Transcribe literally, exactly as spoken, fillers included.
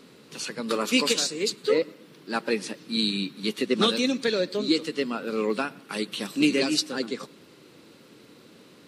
Está sacando las ¿Y cosas. ¿Qué es esto? Eh, la prensa. Y, y este tema... No de, tiene un pelo de tonto. Y este tema de Roldán hay que adjudicar, Ni de lista. Hay que